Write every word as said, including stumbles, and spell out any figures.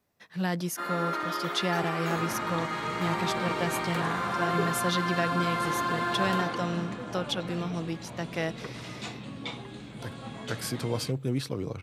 hľadisko, proste čiara, javisko, nejaká štvrtá stena. Tvárime sa, že divák neexistuje. Čo je na tom to, čo by mohlo byť také... Tak, tak si to vlastne úplne vyslovila.